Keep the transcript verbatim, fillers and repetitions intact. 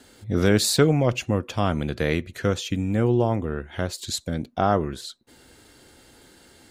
There's so much more time in the day because she no longer has to spend hours